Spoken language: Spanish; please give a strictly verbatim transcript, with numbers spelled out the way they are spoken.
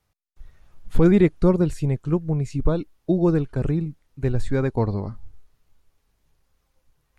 Fue director del Cineclub Municipal Hugo del Carril de la ciudad de Córdoba.